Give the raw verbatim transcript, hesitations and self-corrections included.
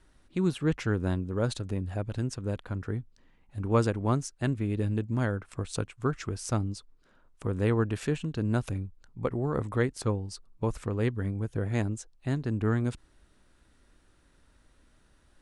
He was richer than the rest of the inhabitants of that country, and was at once envied and admired for such virtuous sons, for they were deficient in nothing, but were of great souls, both for laboring with their hands and enduring of